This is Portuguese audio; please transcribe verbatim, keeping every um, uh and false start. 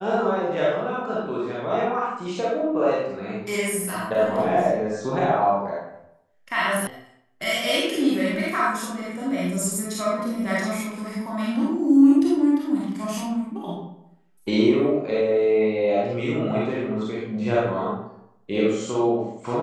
Ah, não é, já não é um cantor, já não é um artista completo, né? Já não Exatamente. é, é surreal, cara. Cara, é, é incrível, é impecável o show dele também. Então, se você tiver a oportunidade, é um show que eu recomendo muito, muito, muito, porque é um show muito bom. Eu é, admiro muito as músicas de Djavan. Eu sou fã